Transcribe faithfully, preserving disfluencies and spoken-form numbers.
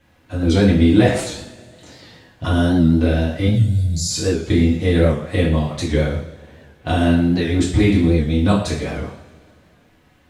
and there's only me left. And uh, England's been ear earmarked to go, and he was pleading with me not to go.